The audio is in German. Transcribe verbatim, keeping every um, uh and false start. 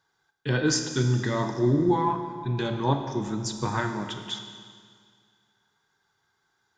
Er ist in Garoua in der Nordprovinz beheimatet.